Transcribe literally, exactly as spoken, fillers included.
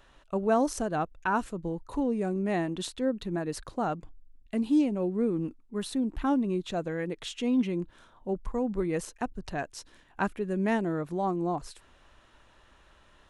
A well-set-up, affable, cool young man disturbed him at his club, and he and O'Roon were soon pounding each other and exchanging opprobrious epithets after the manner of long-lost